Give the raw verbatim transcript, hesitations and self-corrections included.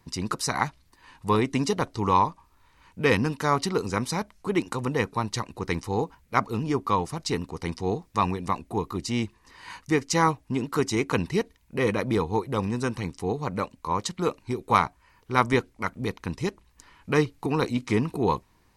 chính cấp xã. Với tính chất đặc thù đó, để nâng cao chất lượng giám sát, quyết định các vấn đề quan trọng của thành phố, đáp ứng yêu cầu phát triển của thành phố và nguyện vọng của cử tri, việc trao những cơ chế cần thiết để đại biểu Hội đồng Nhân dân thành phố hoạt động có chất lượng, hiệu quả là việc đặc biệt cần thiết. Đây cũng là ý kiến của